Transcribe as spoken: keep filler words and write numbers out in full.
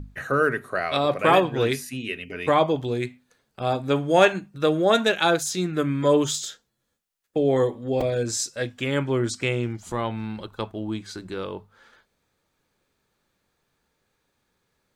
heard a crowd, uh, but probably, I didn't really see anybody. Probably. Uh, the one the one that I've seen the most for was a Gamblers game from a couple weeks ago.